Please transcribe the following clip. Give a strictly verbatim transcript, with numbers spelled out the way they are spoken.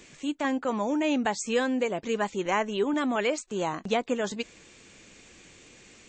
citan como una invasión de la privacidad y una molestia, ya que los